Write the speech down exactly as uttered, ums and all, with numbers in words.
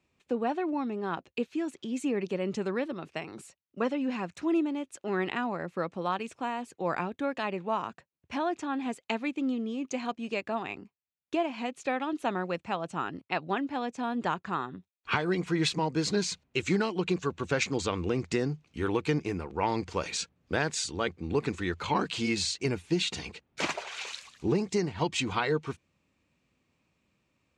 The weather warming up, it feels easier to get into the rhythm of things. Whether you have twenty minutes or an hour for a Pilates class or outdoor guided walk, Peloton has everything you need to help you get going. Get a head start on summer with Peloton at one peloton dot com. Hiring for your small business? If you're not looking for professionals on LinkedIn, you're looking in the wrong place. That's like looking for your car keys in a fish tank. LinkedIn helps you hire professionals.